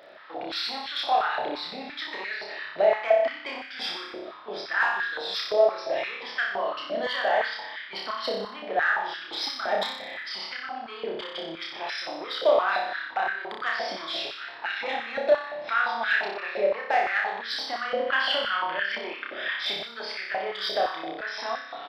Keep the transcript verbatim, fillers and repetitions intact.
Consulte Escolar dois mil e vinte e três vai até trinta e um de julho. Os dados das escolas da Rede Estadual de Minas Gerais estão sendo migrados do CIMAD, Sistema Mineiro de Administração Escolar, para o Educacenso. A ferramenta faz uma radiografia detalhada do sistema educacional brasileiro. Segundo a Secretaria de Estado de Educação,